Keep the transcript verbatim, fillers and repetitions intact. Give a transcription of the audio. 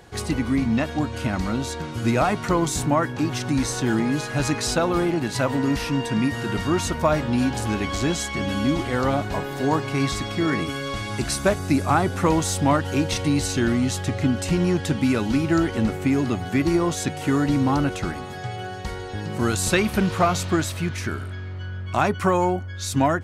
sixty degree network cameras, the iPro Smart H D series has accelerated its evolution to meet the diversified needs that exist in the new era of four K security. Expect the iPro Smart H D series to continue to be a leader in the field of video security monitoring. For a safe and prosperous future, iPro Smart